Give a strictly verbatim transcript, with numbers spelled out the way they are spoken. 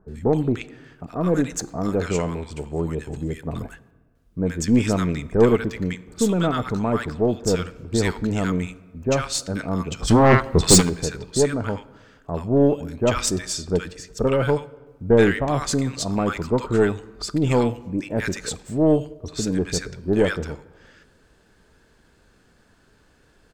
bomby a americkú angažovanosť vo vojne vo Vietname. Medzi významnými teoretikmi sú mená ako Michael Walzer s jeho knihami Just and Unjust War zo sedemdesiatsedem a War and Justice z dvetisícjeden, Barry Parsons a Michael Dockrell s knihou The Ethics of War zo sedemdesiatdeväť.